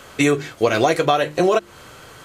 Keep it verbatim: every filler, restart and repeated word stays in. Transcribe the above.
you, what I like about it, and what I